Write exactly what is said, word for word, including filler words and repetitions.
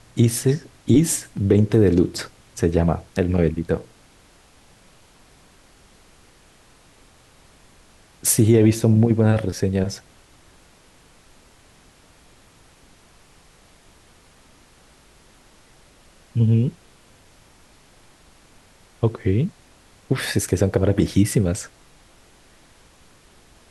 Is, Is veinte de Lutz se llama el novelito. Sí, he visto muy buenas reseñas. Ujú. Ok. Uf, es que son cámaras viejísimas.